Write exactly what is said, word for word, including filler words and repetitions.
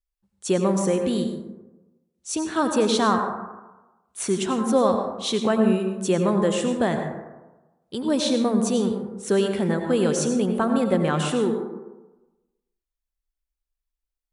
解梦随笔星号介绍：此创作是关于解梦的书本，因为是梦境，所以可能会有心灵方面的描述。